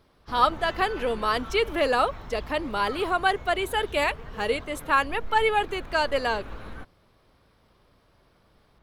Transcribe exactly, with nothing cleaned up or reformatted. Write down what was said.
हम तखन रोमांचित भेलहुँ जखन माली हमर परिसरकेँ हरित स्थानमे परिवर्तित कऽ देलक।